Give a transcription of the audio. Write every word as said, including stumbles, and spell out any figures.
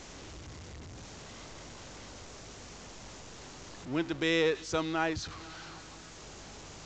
Went to bed some nights